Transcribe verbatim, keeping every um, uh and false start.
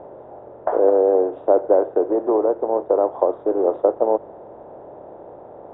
صد درصدی دولت محترم خواسته ریاست